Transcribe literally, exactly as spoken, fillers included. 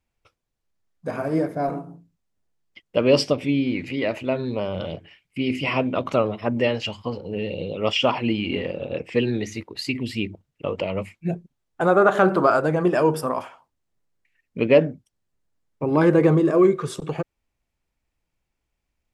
ده حقيقة فعلا. طب يا اسطى، في في افلام، آه، في في حد اكتر من حد يعني شخص آه، رشح لي آه، فيلم سيكو سيكو سيكو، لو تعرفه. لا، انا ده دخلته بقى، ده جميل قوي بصراحة. بجد؟ والله ده جميل قوي، قصته